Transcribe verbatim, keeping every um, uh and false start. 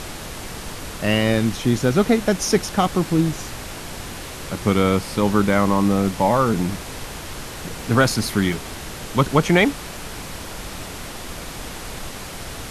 And she says, okay, that's six copper, please. I put a silver down on the bar, and the rest is for you. What, what's your name?